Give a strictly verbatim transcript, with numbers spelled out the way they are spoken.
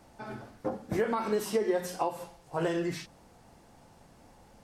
Wir machen es hier jetzt auf Holländisch.